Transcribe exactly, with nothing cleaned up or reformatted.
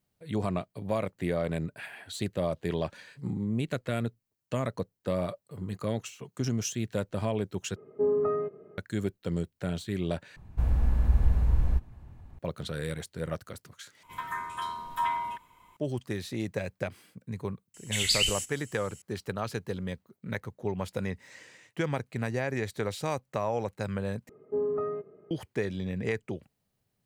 Juhana Vartiainen sitaatilla. Mitä tämä nyt tarkoittaa, Mika, onko kysymys siitä, että hallitukset kyvyttömyyttään sillä palkansaajajärjestöjen ratkaistavaksi? Puhuttiin siitä, että niin kun, jos ajatellaan peliteoreettisten asetelmien näkökulmasta, niin työmarkkinajärjestöillä saattaa olla tämmöinen suhteellinen etu